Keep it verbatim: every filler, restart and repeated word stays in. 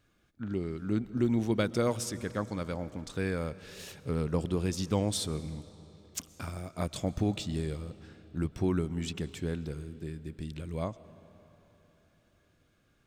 Le, le, le nouveau batteur, c'est quelqu'un qu'on avait rencontré euh, euh, lors de résidences euh, à, à Trampeau, qui est euh, le pôle musique actuelle de, de, des Pays de la Loire.